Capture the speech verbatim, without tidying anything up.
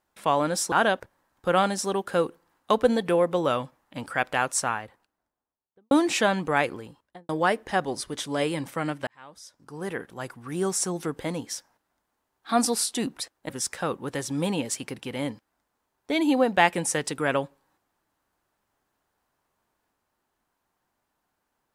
fallen asleep, got up, put on his little coat, opened the door below, and crept outside. The moon shone brightly, and the white pebbles which lay in front of the house glittered like real silver pennies. Hansel stooped at his coat with as many as he could get in. Then he went back and said to Gretel,